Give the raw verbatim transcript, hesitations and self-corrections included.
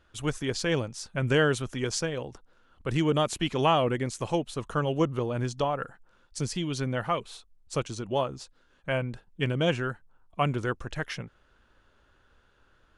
with the assailants and theirs with the assailed, but he would not speak aloud against the hopes of Colonel Woodville and his daughter, since he was in their house, such as it was, and, in a measure, under their protection.